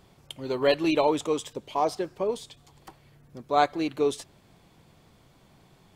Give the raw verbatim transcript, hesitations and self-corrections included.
where the red lead always goes to the positive post, the black lead goes to